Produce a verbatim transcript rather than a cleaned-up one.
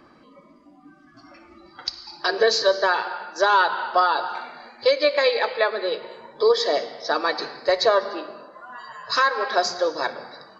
अंधश्रद्धा, जात पात हे जे काही आपल्यामध्ये दोष आहे सामाजिक, त्याच्यावरती फार मोठं अस्त्र उभारलं.